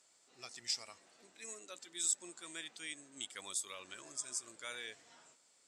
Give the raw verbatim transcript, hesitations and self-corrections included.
la Timișoara? În primul rând ar trebui să spun că meritul e în mică măsură al meu, în sensul în care